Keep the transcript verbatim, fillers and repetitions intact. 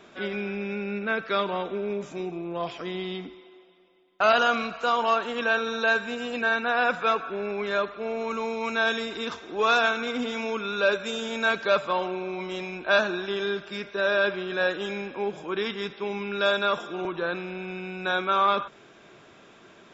إنك رؤوف رحيم ألم تر إلى الذين نافقوا يقولون لإخوانهم الذين كفروا من أهل الكتاب لئن أخرجتم لنخرجن معكم